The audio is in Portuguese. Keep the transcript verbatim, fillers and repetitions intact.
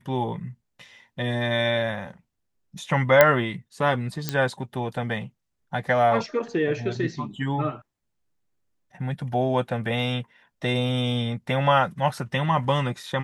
Tipo, é, Strawberry, sabe? Não sei se você já escutou também. Aquela Acho que eu sei, acho que eu é, sei sim. Without You Ah, é muito boa também. Tem, tem uma, nossa, tem uma banda que se chama